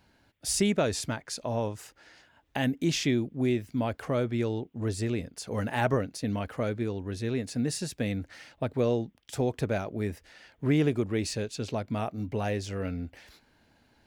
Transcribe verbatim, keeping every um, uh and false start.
SIBO smacks of an issue with microbial resilience, or an aberrance in microbial resilience. And this has been like well talked about with really good researchers like Martin Blaser and